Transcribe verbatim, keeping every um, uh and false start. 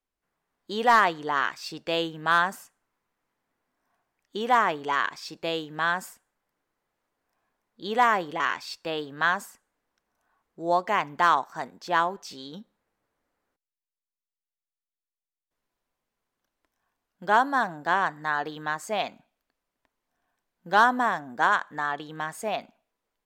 イライラしています。イライラしています。イライラしています。我感到很焦急。我慢がなりません。我慢がなりません。